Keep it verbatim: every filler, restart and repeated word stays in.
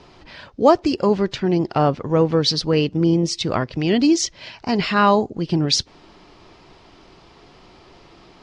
what the overturning of Roe versus Wade means to our communities, and how we can respond.